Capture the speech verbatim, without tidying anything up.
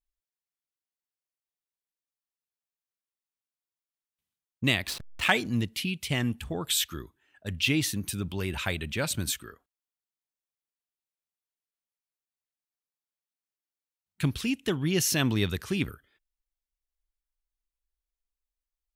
Next, tighten the T ten Torx screw adjacent to the blade height adjustment screw. Complete the reassembly of the cleaver.